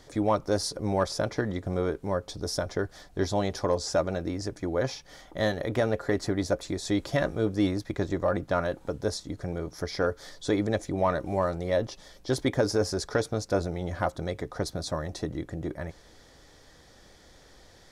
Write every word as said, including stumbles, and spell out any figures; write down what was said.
If you want this more centered, you can move it more to the center. There's only a total of seven of these if you wish. And again, the creativity is up to you. So you can't move these because you've already done it, but this you can move for sure. So even if you want it more on the edge, just because this is Christmas doesn't mean you have to make it Christmas oriented. You can do any.